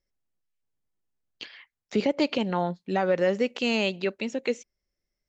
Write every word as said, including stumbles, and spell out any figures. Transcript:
Fíjate que no, la verdad es de que yo pienso que sí